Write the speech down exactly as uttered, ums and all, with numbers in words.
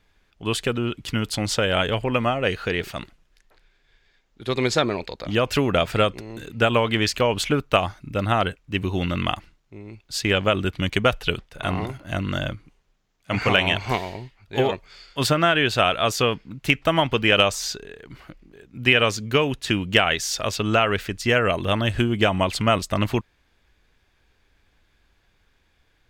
Och då ska du, Knutsson, säga, jag håller med dig, sheriffen. Du tror att de är sämre än åtta åtta? Jag tror det, för att mm. det laget vi ska avsluta den här divisionen med mm. ser väldigt mycket bättre ut än, mm. än, äh, än på länge. Aha. Och, och sen är det ju så här, alltså tittar man på deras deras go-to guys, alltså Larry Fitzgerald, han är hur gammal som helst, han är fort